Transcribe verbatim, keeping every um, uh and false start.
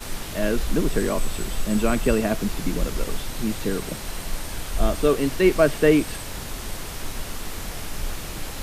as military officers, and John Kelly happens to be one of those. He's terrible. Uh, so in State by State,